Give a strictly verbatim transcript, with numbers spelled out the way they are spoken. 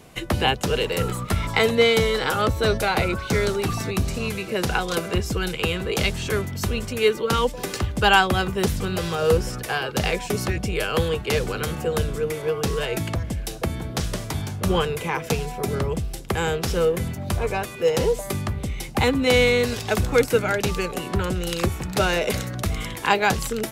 That's what it is. And then I also got a Pure Leaf sweet tea because I love this one and the extra sweet tea as well. But I love this one the most. Uh, the extra sweet tea I only get when I'm feeling really, really like one caffeine for real. Um, so I got this. And then, of course, I've already been eating on these, but I got some